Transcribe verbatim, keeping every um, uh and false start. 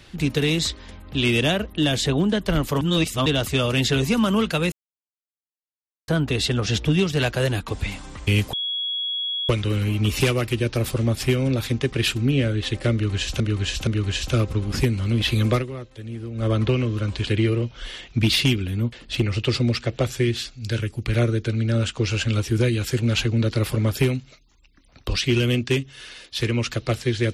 veintitrés, liderar la segunda transformación de la ciudad orense. Lo decía Manuel Cabeza antes en los estudios de la cadena COPE. Eh, Cuando iniciaba aquella transformación, la gente presumía de ese cambio que se, cambio que se, cambio que se estaba produciendo, ¿no? Y sin embargo ha tenido un abandono durante el deterioro visible, ¿no? Si nosotros somos capaces de recuperar determinadas cosas en la ciudad y hacer una segunda transformación, posiblemente seremos capaces de